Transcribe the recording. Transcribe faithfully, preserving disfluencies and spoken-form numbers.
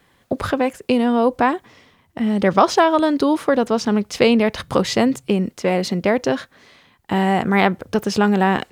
opgewekt in Europa. Uh, er was daar al een doel voor, dat was namelijk tweeëndertig procent in tweeduizend dertig. Uh, maar ja, dat is lange la-